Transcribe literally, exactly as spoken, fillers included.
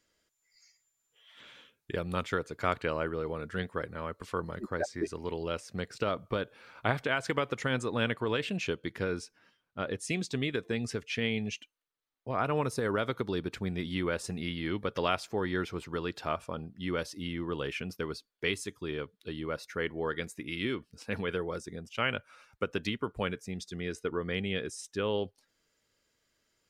Yeah, I'm not sure it's a cocktail I really want to drink right now. I prefer my crises a little less mixed up. But I have to ask about the transatlantic relationship, because uh, it seems to me that things have changed. Well, I don't want to say irrevocably between the U S and E U, but the last four years was really tough on U S E U relations. There was basically a, a U S trade war against the E U, the same way there was against China. But the deeper point, it seems to me, is that Romania is still